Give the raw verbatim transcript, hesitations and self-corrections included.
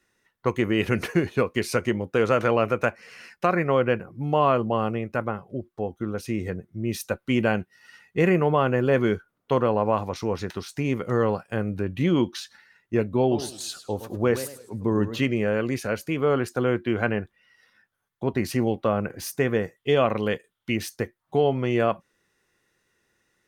toki viihdyn New Yorkissakin, mutta jos ajatellaan tätä tarinoiden maailmaa, niin tämä uppoo kyllä siihen, mistä pidän. Erinomainen levy, todella vahva suositus, Steve Earle and the Dukes ja Ghosts of West Virginia, ja lisää Steve Earlestä löytyy hänen kotisivultaan steve earle piste com, ja